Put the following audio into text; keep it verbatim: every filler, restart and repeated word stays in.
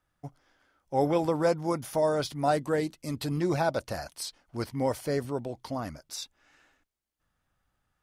Or will the redwood forest migrate into new habitats with more favorable climates?